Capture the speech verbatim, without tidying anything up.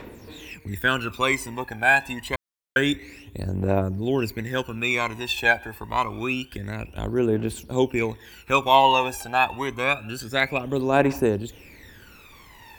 We found your place in the book of Matthew, chapter eight, and uh, the Lord has been helping me out of this chapter for about a week, and I, I really just hope He'll help all of us tonight with that. And just exactly like Brother Laddie said, just